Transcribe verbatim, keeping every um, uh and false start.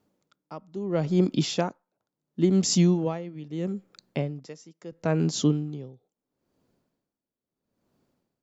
Abdul Rahim Ishak, Lim Siew Wai William and Jessica Tan Soon Neo